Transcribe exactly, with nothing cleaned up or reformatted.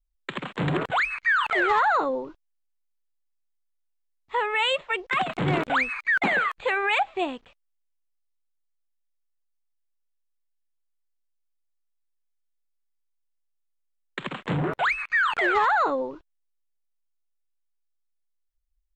Whoa! Hooray for Guy Service! Terrific! Whoa!